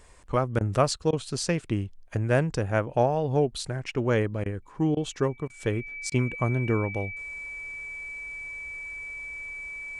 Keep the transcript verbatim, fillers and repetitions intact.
who have been thus close to safety, and then to have all hope snatched away by a cruel stroke of fate seemed unendurable.